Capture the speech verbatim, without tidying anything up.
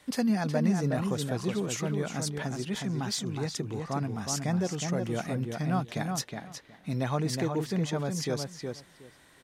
آنتونی البنیزی نخست وزیر استرالیا از پذیرش مسئولیت بحران مسکن در استرالیا امتناع کرد. این در حالی است که گفته می شود سیاست